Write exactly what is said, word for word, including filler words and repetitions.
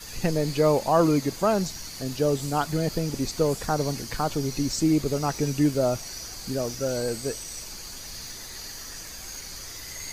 him and Joe are really good friends, and Joe's not doing anything, but he's still kind of under contract with D C, but they're not going to do the, you know, the, the